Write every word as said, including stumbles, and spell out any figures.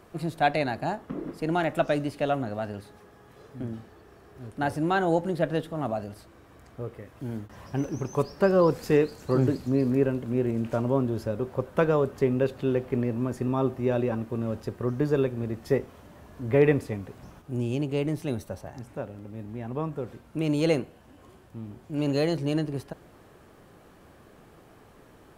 Function start అయినాక సినిమాని ఎట్లా పైకి తీసుకెళ్ళాలో నాకు బాగా తెలుసు. నా సినిమాని ఓపెనింగ్ సెట్ తెచ్చుకోవాలి నాకు బాగా తెలుసు. ఓకే. అండ్ ఇప్పుడు కొత్తగా వచ్చే ప్రొడ్యూ మీరు మీరంటే మీరు ఇంత అనుభవం చూశారు, కొత్తగా వచ్చే ఇండస్ట్రీలకి నిర్మా సినిమాలు తీయాలి అనుకునే వచ్చే ప్రొడ్యూసర్లకి మీరు ఇచ్చే గైడెన్స్ ఏంటి? నేను గైడెన్స్లో ఏమి ఇస్తా సార్? ఇస్తారండి మీరు మీ అనుభవంతో? నేను ఇవ్వలేను. నేను గైడెన్స్ నేను ఎందుకు ఇస్తాను?